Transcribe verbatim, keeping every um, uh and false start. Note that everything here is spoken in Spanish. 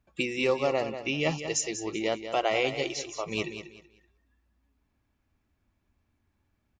pidió garantías de seguridad para ella y su familia.